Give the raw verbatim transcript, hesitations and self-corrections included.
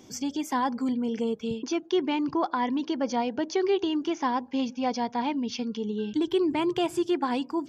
दूसरे के साथ घुल मिल गए थे, जबकि बेन को आर्मी के बजाय बच्चों की टीम के साथ भेज दिया जाता है मिशन के लिए। लेकिन बेन कैसी के भाई को